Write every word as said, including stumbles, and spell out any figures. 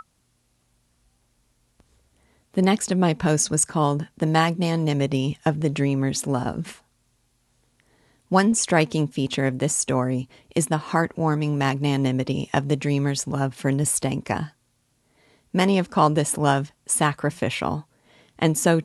The next of my posts was called The Magnanimity of the Dreamer's Love. One striking feature of this story is the heartwarming magnanimity of the dreamer's love for Nastenka. Many have called this love sacrificial, and so